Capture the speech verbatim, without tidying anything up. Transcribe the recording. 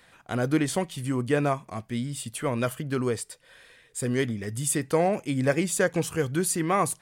un adolescent qui vit au Ghana, un pays situé en Afrique de l'Ouest. Samuel, il a dix-sept ans et il a réussi à construire de ses mains